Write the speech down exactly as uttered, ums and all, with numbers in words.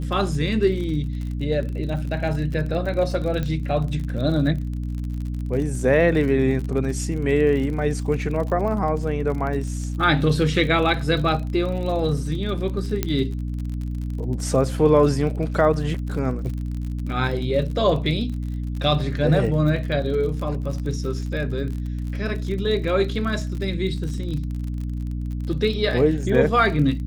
fazenda e, e, e na frente da casa dele tem até um negócio agora de caldo de cana, né? Pois é, ele, ele entrou nesse meio aí, mas continua com a Lan House ainda, mas... Ah, então se eu chegar lá e quiser bater um LOLzinho, eu vou conseguir. Só se for LOLzinho com caldo de cana. Aí é top, hein? Caldo de cana é, é bom, né, cara? Eu, eu falo pras pessoas que tu é doido. Cara, que legal. E que mais tu tem visto, assim? Tu tem... E, e é. o Wagner?